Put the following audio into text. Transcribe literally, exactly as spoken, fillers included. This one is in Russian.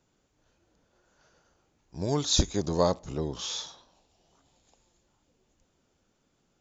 мультики два плюс